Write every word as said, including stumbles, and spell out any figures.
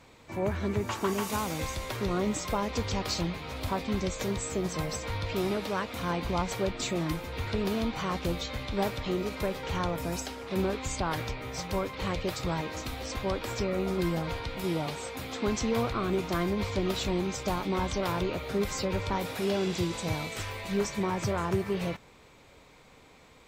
four hundred twenty dollars, blind spot detection, parking distance sensors, piano black high gloss wood trim, premium package, red painted brake calipers, remote start, sport package light, sport steering wheel, wheels, twenty or on a diamond finish rims. Maserati approved certified pre-owned details, used Maserati vehicle.